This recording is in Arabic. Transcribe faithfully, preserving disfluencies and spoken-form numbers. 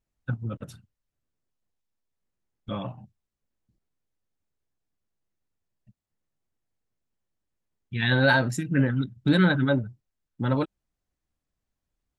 اه يعني لا، سيبك من كلنا نتمنى. ما انا بقول